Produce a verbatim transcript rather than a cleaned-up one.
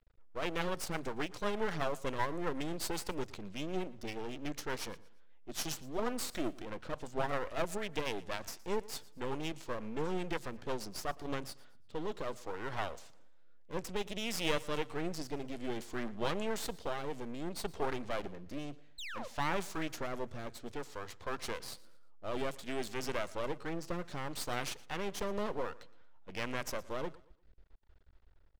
Right now it's time to reclaim your health and arm your immune system with convenient daily nutrition. It's just one scoop in a cup of water every day. That's it. No need for a million different pills and supplements to look out for your health. And to make it easy, Athletic Greens is going to give you a free one-year supply of immune-supporting vitamin D and five free travel packs with your first purchase. All you have to do is visit athletic greens dot com slash N H L network. Again, that's athletic.